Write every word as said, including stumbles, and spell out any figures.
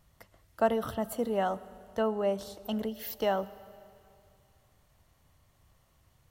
goruwch naturiol, dywyll, enghreifftiol.